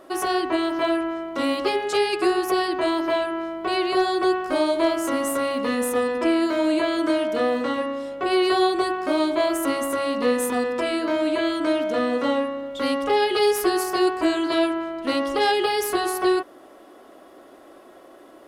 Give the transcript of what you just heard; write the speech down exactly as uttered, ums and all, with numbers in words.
Güzel bahar, gelince güzel bahar, bir yanık hava sesiyle sanki uyanır dağlar, bir yanık hava sesiyle sanki uyanır dağlar. Renklerle süslü kırlar, renklerle süslü